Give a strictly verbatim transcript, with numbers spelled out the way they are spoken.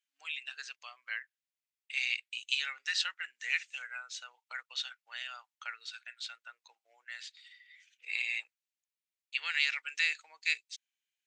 muy lindas que se puedan ver. Eh, y, y realmente sorprenderte, ¿verdad? O sea, buscar cosas nuevas, buscar cosas que no sean tan comunes. eh, y bueno, y de repente es como que